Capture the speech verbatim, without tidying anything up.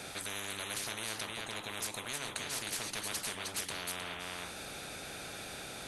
Desde la lejanía tampoco lo conozco bien, aunque sí son temas que me gusta